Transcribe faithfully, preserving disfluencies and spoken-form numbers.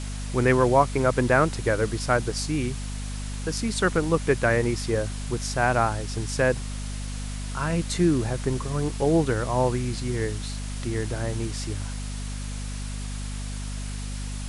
When they were walking up and down together beside the sea, the sea serpent looked at Dionysia with sad eyes and said, "I too have been growing older all these years, dear Dionysia."